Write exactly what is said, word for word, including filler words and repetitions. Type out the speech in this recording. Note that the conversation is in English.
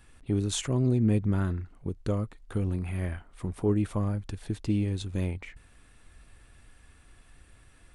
He was a strongly made man with dark curling hair, from forty-five to fifty years of age.